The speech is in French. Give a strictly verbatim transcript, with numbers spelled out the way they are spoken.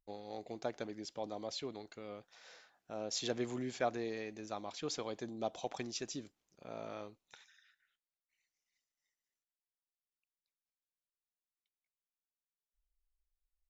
en, en contact avec des sports d'arts martiaux. Donc, euh, euh, si j'avais voulu faire des, des arts martiaux, ça aurait été de ma propre initiative. Euh,